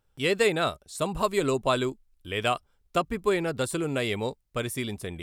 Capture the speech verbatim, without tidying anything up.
ఏదైనా సంభావ్య లోపాలు లేదా తప్పిపోయిన దశలున్నాయేమో పరిశీలించండి.